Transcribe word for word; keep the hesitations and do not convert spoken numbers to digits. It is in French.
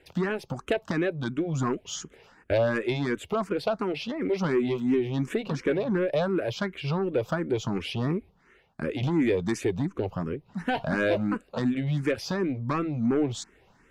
piastres pour quatre canettes de douze onces. Euh, et tu peux offrir ça à ton chien. Moi, il y a une fille que je connais, là, elle, à chaque jour de fête de son chien, euh, il est décédé, vous comprendrez, euh, elle lui versait une bonne mousse.